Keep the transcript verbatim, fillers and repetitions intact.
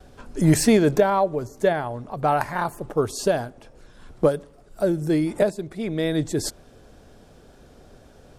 You see the Dow was down about a half a percent, but uh, the S and P managed to